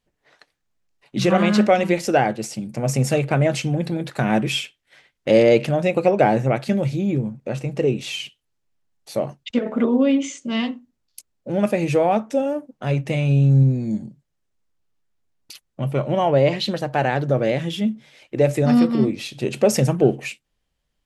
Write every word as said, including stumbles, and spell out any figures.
E geralmente é Ah, para a tá. universidade, assim. Então, assim, são equipamentos muito, muito caros, é, que não tem em qualquer lugar. Sei lá, aqui no Rio, eu acho que tem três só. Fiocruz, né? Um na F R J, aí tem um um na U E R J, mas tá parado da U E R J, e deve ter um na Uhum. Fiocruz. Tipo assim, são poucos.